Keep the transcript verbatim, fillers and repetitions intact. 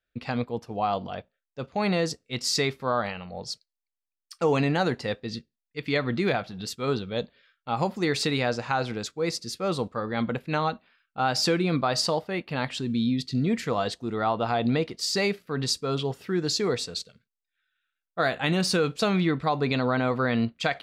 chemical to wildlife. The point is, it's safe for our animals. Oh, and another tip is if you ever do have to dispose of it, uh, hopefully your city has a hazardous waste disposal program, but if not, uh, sodium bisulfate can actually be used to neutralize glutaraldehyde and make it safe for disposal through the sewer system. All right, I know so some of you are probably going to run over and check